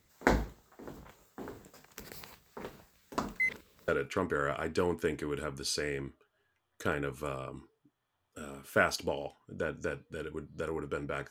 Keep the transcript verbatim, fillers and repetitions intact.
At Trump era, I don't think it would have the same kind of um, uh, fastball that that that it would that it would have been back